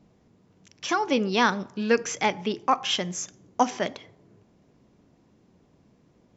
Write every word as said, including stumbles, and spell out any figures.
Kelvin Young looks at the options offered.